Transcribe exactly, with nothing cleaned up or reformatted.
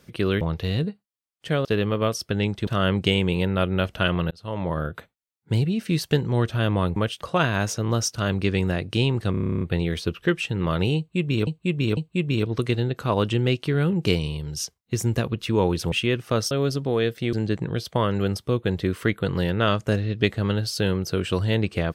particularly wanted. Charlie said to him about spending too much time gaming and not enough time on his homework. Maybe if you spent more time on much class and less time giving that game company your subscription money, you'd be able, you'd be able, you'd be able to get into college and make your own games. Isn't that what you always wanted? She had fussed as a boy a few and didn't respond when spoken to frequently enough that it had become an assumed social handicap